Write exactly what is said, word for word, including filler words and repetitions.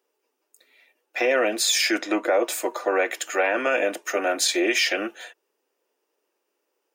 Parents should look out for correct grammar and pronunciation